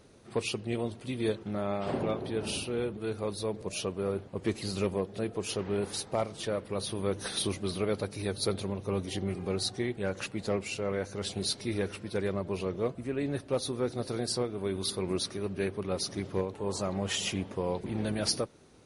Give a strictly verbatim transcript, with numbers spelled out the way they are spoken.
Potrzeb niewątpliwie na plan pierwszy wychodzą potrzeby opieki zdrowotnej, potrzeby wsparcia placówek służby zdrowia, takich jak Centrum Onkologii Ziemi Lubelskiej, jak Szpital przy Alejach Kraśnickich, jak Szpital Jana Bożego i wiele innych placówek na terenie całego województwa lubelskiego, od Białej Podlaskiej po, po Zamość i po inne miasta.